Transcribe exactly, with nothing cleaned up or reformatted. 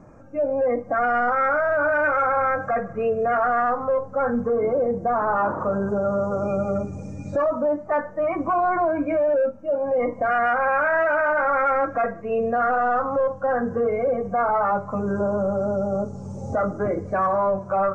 कदी नाम कंद दाखिल सोब सतगुण चुनता कदी नाम कंद दाखिल सब शौक